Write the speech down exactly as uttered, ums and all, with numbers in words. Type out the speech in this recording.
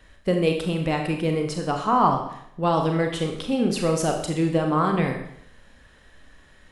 Then they came back again into the hall, while the merchant kings rose up to do them honor.